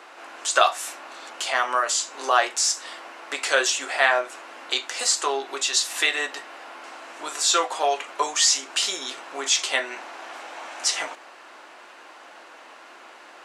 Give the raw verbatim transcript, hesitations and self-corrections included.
stuff, cameras, lights, because you have a pistol which is fitted with the so-called O C P, which can temp